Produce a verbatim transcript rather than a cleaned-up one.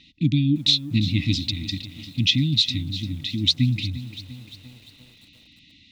About... Then he hesitated, and she asked him what he was thinking.